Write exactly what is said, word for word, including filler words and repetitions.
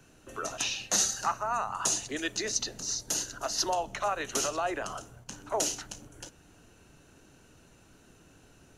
Brush. Aha! In the distance, a small cottage with a light on. Hope.